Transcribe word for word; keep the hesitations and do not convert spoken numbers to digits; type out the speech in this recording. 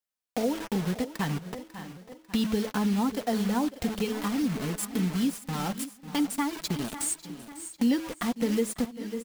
all over the country. People are not allowed to kill animals in these parks and sanctuaries. Look at the list of